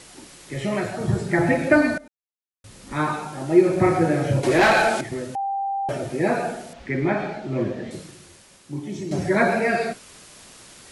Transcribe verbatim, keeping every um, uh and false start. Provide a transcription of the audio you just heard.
que son las cosas que afectan a la mayor parte de la sociedad y sobre todo a la sociedad que más lo necesita. Muchísimas gracias.